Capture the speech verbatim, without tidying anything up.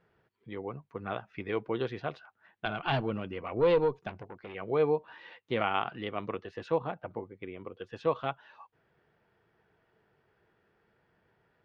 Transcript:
Y yo, bueno, pues nada, fideo, pollos y salsa. Nada, ah, bueno, lleva huevo, tampoco querían huevo, lleva, llevan brotes de soja, tampoco querían brotes de soja.